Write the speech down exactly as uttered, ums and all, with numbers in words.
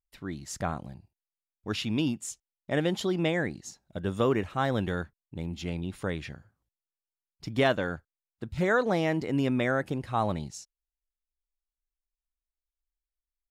three, Scotland, where she meets and eventually marries a devoted Highlander named Jamie Fraser. Together, the pair land in the American colonies.